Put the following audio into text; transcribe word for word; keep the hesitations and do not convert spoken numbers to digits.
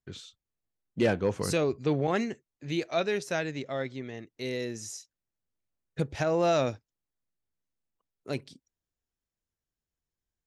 Yeah, go for it. So the one, the other side of the argument is Capella, like,